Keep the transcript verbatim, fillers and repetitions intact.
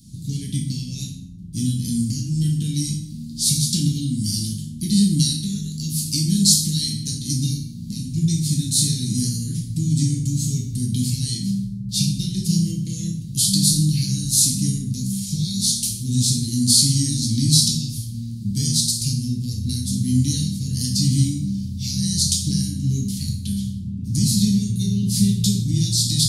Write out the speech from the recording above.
quality power in an environmentally sustainable manner. It is a matter of immense pride that in the concluding financial year two thousand twenty-four twenty-five, Santali Thermal Power Station has secured the first position in C A's list of best thermal power plants of India for achieving highest plant load factor. This remarkable feat bears